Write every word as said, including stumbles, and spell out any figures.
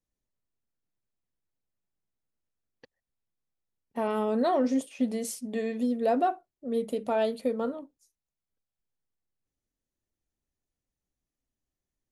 Euh, non, juste tu décides de vivre là-bas, mais t'es pareil que maintenant.